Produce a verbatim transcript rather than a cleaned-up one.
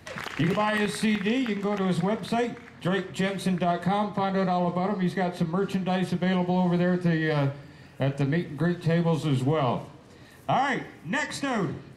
You can buy his C D. You can go to his website, drake jensen dot com, find out all about him. He's got some merchandise available over there at the, uh, at the meet and greet tables as well. All right, next out.